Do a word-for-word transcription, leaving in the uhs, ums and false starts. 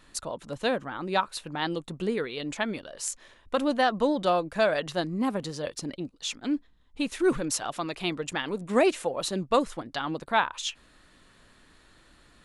Called for the third round, the Oxford man looked bleary and tremulous, but with that bulldog courage that never deserts an Englishman, he threw himself on the Cambridge man with great force, and both went down with a crash.